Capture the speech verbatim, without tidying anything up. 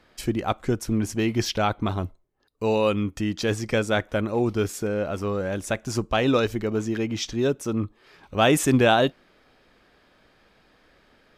für die Abkürzung des Weges stark machen. Und die Jessica sagt dann, oh, das, äh, also er sagt es so beiläufig, aber sie registriert und weiß in der alten